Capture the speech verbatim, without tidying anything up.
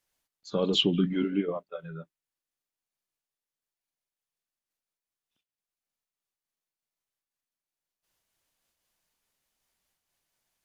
Sağda solda görülüyor Antalya'da.